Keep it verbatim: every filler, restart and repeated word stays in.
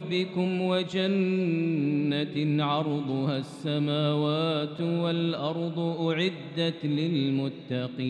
بكم وجنة عرضها السماوات والأرض أعدت للمتقين